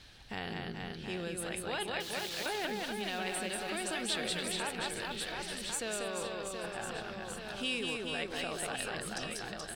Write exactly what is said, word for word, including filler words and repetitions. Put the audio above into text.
And, and he was, he was like, like, what? What? What? what? You know, I said, of course I'm sure. So, so um, he, like, fell silent.